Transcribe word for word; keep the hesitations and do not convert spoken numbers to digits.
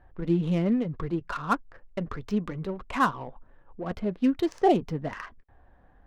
Pretty hen and pretty cock and pretty brindled cow, what have you to say to that?"